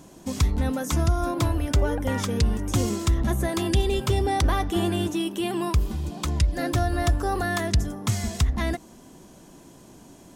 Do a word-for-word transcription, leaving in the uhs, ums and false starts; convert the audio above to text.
na masomo mi kwa kesha hitimu. Hasa ni nini kimebaki nijikimu, na ndo nakoma tu.